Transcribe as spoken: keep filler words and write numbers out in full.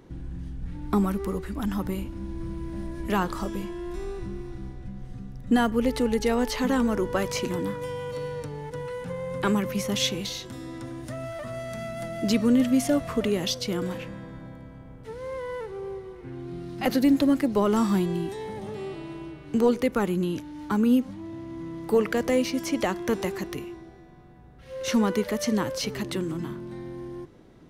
আমার উপর অভিমান হবে, রাগ হবে। না বলে চলে যাওয়া ছাড়া আমার উপায় ছিল না। আমার ভিসা শেষ, জীবনের ভিসাও ফুরিয়ে আসছে আমার। এতদিন তোমাকে বলা হয়নি, বলতে পারিনি। আমি কলকাতায় এসেছি ডাক্তার দেখাতে, সমাধির কাছে নাচ শেখার জন্য না।